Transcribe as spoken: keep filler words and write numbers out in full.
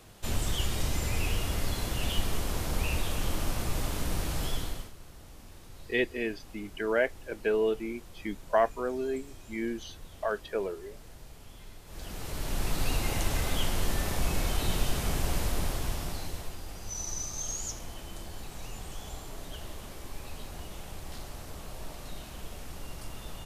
It is the direct ability to properly use artillery.